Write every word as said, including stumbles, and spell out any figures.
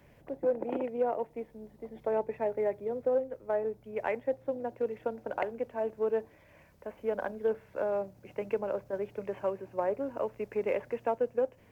Wie wir auf diesen, diesen Steuerbescheid reagieren sollen, weil die Einschätzung natürlich schon von allen geteilt wurde, dass hier ein Angriff, äh, ich denke mal aus der Richtung des Hauses Weigel, auf die P D S gestartet wird.